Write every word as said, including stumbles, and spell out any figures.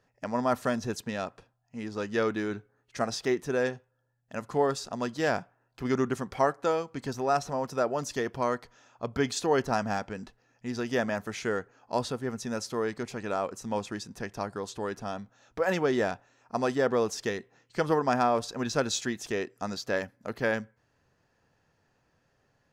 And one of my friends hits me up. He's like, yo, dude, you trying to skate today? And of course, I'm like, yeah. Can we go to a different park, though? Because the last time I went to that one skate park, a big story time happened. And he's like, yeah, man, for sure. Also, if you haven't seen that story, go check it out. It's the most recent TikTok girl story time. But anyway, yeah. I'm like, yeah, bro, let's skate. He comes over to my house, and we decide to street skate on this day, okay?